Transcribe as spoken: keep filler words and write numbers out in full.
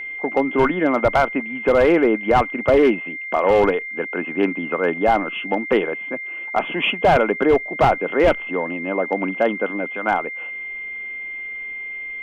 controllino da parte di Israele e di altri paesi, parole del presidente israeliano Shimon Peres, a suscitare le preoccupate reazioni nella comunità internazionale.